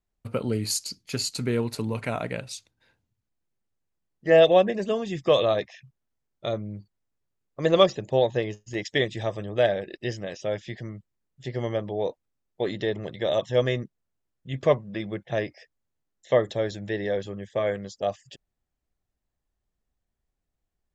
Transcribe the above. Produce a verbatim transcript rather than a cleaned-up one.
at least, just to be able to look at, I guess. Yeah, well, I mean, as long as you've got like, um, I mean, the most important thing is the experience you have when you're there, isn't it? So if you can, if you can remember what what you did and what you got up to, I mean, you probably would take photos and videos on your phone and stuff